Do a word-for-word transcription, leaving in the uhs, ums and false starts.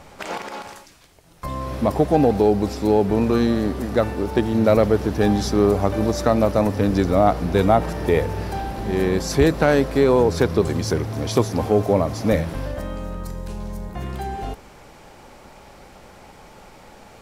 まあ、個々の動物を分類学的に並べて展示する博物館型の展示でなくて、えー、生態系をセットで見せるというのが一つの方向なんですね。